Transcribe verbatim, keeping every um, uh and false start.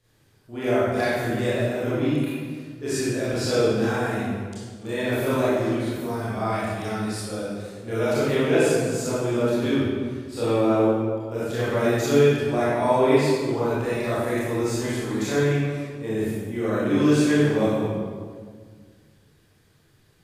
We are back for yet another week. This is episode nine. Man, I feel like the weeks are flying by, to be honest, but you know that's okay with us because it's something we love to do. So uh, let's jump right into it. Like always, we want to thank our faithful listeners for returning, and if you are a new listener, welcome.